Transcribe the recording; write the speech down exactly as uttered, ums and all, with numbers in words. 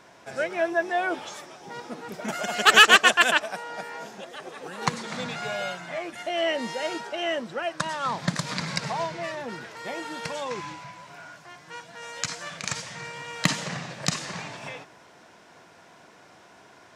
Bring in the nukes! Bring in the minigun! A tens! A tens! Right now! Call them in! Danger close!